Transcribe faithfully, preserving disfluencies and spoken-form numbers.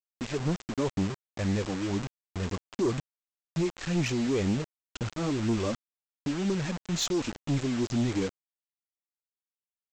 have not forgotten, and never would, never could, the occasion when, to Harlamula, the woman had consorted even with the nigger.